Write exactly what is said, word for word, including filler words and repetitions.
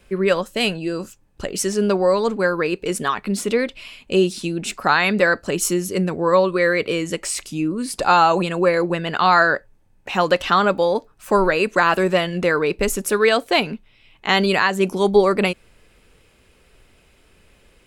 a real thing. You have places in the world where rape is not considered a huge crime. There are places in the world where it is excused, uh, you know, where women are held accountable for rape rather than their rapists. It's a real thing. And, you know, as a global organization,